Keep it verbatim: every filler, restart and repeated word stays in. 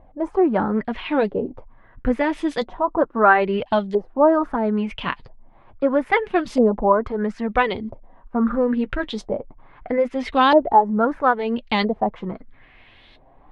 Mister Young of Harrogate possesses a chocolate variety of this Royal Siamese cat. It was sent from Singapore to Mister Brennan, from whom he purchased it, and is described as most loving and affectionate.